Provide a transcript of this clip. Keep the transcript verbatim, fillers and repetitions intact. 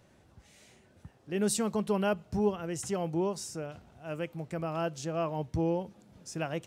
Les notions incontournables pour investir en bourse avec mon camarade Gérard Rampeau, c'est la